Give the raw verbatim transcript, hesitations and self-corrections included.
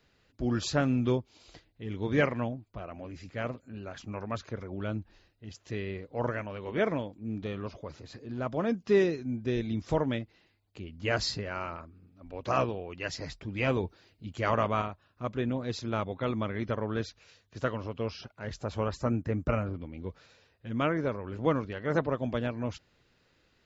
impulsando el Gobierno para modificar las normas que regulan este órgano de gobierno de los jueces. La ponente del informe, que ya se ha votado o ya se ha estudiado y que ahora va a pleno, es la vocal Margarita Robles, que está con nosotros a estas horas tan tempranas del domingo. Eh, Margarita Robles, buenos días, gracias por acompañarnos.